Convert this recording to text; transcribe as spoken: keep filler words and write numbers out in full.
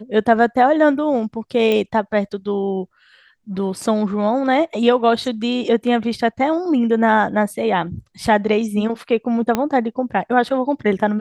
Eu tava até olhando um, porque tá perto do, do São João, né? E eu gosto de. Eu tinha visto até um lindo na, na C e A. Xadrezinho, fiquei com muita vontade de comprar. Eu acho que eu vou comprar, ele tá no